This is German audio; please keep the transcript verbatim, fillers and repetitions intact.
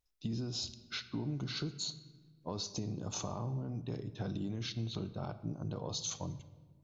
Dieses Sturmgeschütz aus den Erfahrungen der italienischen Soldaten an der Ostfront.